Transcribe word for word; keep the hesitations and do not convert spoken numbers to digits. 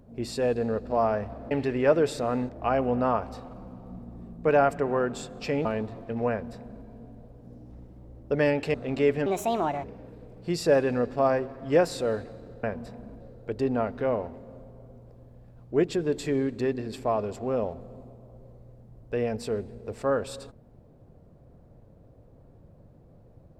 He said in reply, "Came to the other son, I will not," but afterwards changed his mind and went. The man came and gave him the same order. He said in reply, "Yes, sir," went, but did not go. Which of the two did his father's will? They answered, "The first."